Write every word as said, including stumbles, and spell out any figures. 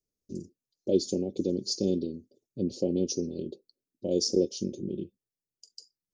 based on academic standing and financial need by a selection committee.